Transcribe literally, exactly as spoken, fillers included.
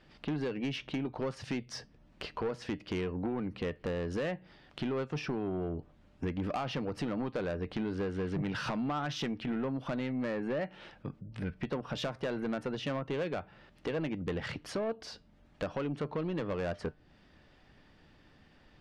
כאילו זה הרגיש כאילו קרוספיט, קרוספיט כארגון, כזה, כאילו איפשהו, זה גבעה שהם רוצים למות עליה, זה כאילו זה, זה, זה מלחמה שהם כאילו לא מוכנים זה, ופתאום חשבתי על זה מהצד השני, אמרתי, רגע, תראה נגיד בלחיצות, אתה יכול למצוא כל מיני וריאציות.